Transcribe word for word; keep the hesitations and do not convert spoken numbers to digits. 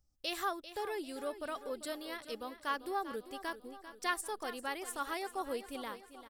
ଏହା ଉତ୍ତର ୟୁରୋପର ଓଜନିଆ ଏବଂ କାଦୁଆ ମୃତ୍ତିକାକୁ ଚାଷ କରିବାରେ ସହାୟକ ହୋଇଥିଲା ।